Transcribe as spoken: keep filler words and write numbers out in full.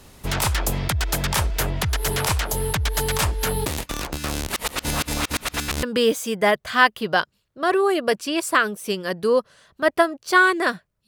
ꯑꯦꯝꯕꯦꯁꯤꯗ ꯊꯥꯈꯤꯕ ꯃꯔꯨꯑꯣꯏꯕ ꯆꯦ ꯆꯥꯡꯁꯤꯡ ꯑꯗꯨ ꯃꯇꯝꯆꯥꯅ